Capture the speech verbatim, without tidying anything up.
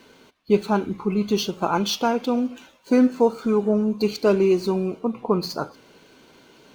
Hier fanden politische Veranstaltungen, Filmvorführungen, Dichterlesungen und Kunstaktionen statt.